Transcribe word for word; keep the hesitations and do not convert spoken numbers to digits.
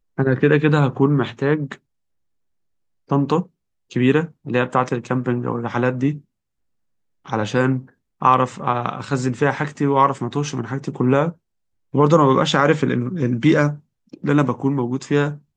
انا كده كده هكون محتاج طنطا كبيرة اللي هي بتاعة الكامبينج او الرحلات دي، علشان اعرف أ- اخزن فيها حاجتي واعرف ما توش من حاجتي كلها. وبرضه انا ما ببقاش عارف ال- البيئة اللي انا بكون موجود فيها